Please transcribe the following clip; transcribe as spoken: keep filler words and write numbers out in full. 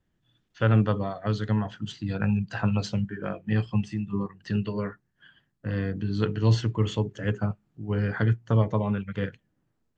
فعلا ببقى عاوز أجمع فلوس ليها، لأن الامتحان مثلا بيبقى مية وخمسين دولار ميتين دولار، آه، بز- بلس الكورسات بتاعتها وحاجات تبع طبعا المجال.